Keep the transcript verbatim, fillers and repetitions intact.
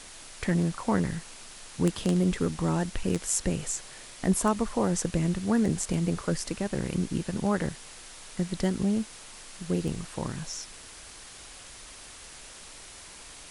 Turning a corner, we came into a broad paved space and saw before us a band of women standing close together in even order, evidently waiting for us.